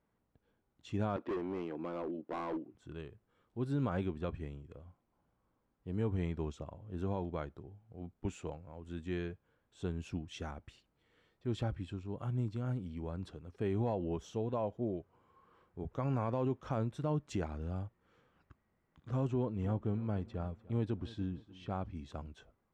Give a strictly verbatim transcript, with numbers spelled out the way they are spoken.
其他的店面有卖到五八五之类的，我只是买一个比较便宜的，也没有便宜多少，也是花五百多，我不爽啊，我直接申诉虾皮，结果虾皮就说啊，你已经按已完成了，废话，我收到货，我刚拿到就看，知道假的啊，他说你要跟卖家，因为这不是虾皮商城，